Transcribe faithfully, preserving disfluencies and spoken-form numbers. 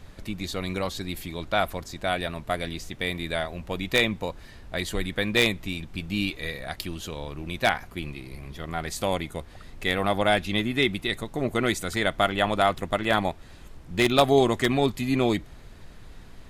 I partiti sono in grosse difficoltà, Forza Italia non paga gli stipendi da un po' di tempo ai suoi dipendenti, il P D eh, ha chiuso l'Unità, quindi un giornale storico che era una voragine di debiti. Ecco, comunque noi stasera parliamo d'altro, parliamo del lavoro che molti di noi